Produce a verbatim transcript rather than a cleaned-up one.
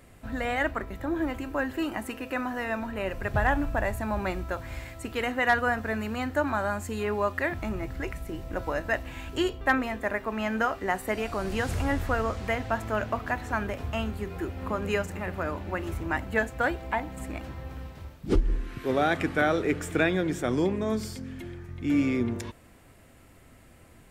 leer porque estamos en el tiempo del fin, así que ¿qué más debemos leer? Prepararnos para ese momento. Si quieres ver algo de emprendimiento, Madame C J Walker en Netflix, sí, lo puedes ver. Y también te recomiendo la serie Con Dios en el Fuego del pastor Oscar Sande en YouTube. Con Dios en el Fuego, buenísima. Yo estoy al cien. Hola, ¿qué tal? Extraño a mis alumnos y